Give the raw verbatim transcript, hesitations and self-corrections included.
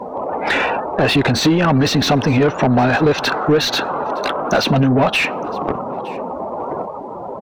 As you can see, I'm missing something here from my left wrist. That's my new watch.